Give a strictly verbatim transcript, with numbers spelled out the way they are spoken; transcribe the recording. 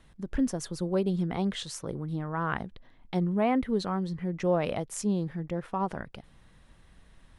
The princess was awaiting him anxiously when he arrived, and ran to his arms in her joy at seeing her dear father again.